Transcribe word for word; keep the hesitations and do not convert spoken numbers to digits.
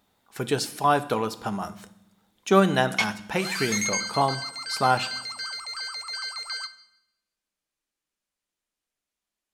for just five dollars per month. Join them at patreon.com slash